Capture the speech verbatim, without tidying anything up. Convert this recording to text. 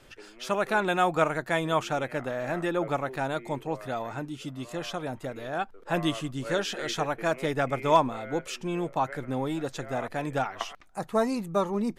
شەڕەکان لە ناو گەڕەکەەکانی ناو شارەکەدایە، هەندێک لەو گەڕەکانە کۆنتترۆل کراوە، هەندێکی دیکە شەڕیان تیادایە، هەندێکی دیکەش شەڕەکە تیایدا بەردەوامە بۆ پشکنین و پاکردنەوەی لە چەکدارەکانی داعش. ئەتوانیت بەڕوونی